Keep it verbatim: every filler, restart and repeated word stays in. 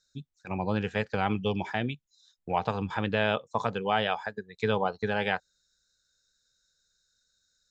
في رمضان اللي فات كان عامل دور محامي، واعتقد المحامي ده فقد الوعي او حاجه زي كده، وبعد كده رجع